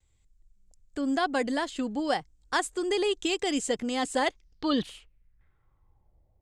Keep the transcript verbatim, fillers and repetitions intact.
तुं'दा बडला शुभ होऐ। अस तुं'दे लेई केह् करी सकने आं, सर? पुलस